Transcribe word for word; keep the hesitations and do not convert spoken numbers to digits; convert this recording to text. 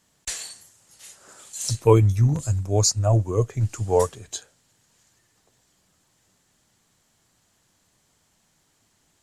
The boy knew and was now working toward it.